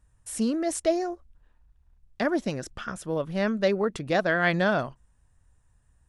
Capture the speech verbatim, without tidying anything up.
See, Miss Dale? Everything is possible of him. They were together, I know.